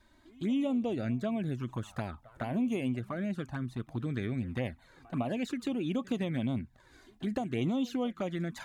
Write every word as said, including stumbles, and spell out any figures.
일 년 더 연장을 해줄 것이다 라는 게 이제 파이낸셜 타임스의 보도 내용인데, 만약에 실제로 이렇게 되면은 일단 내년 시월까지는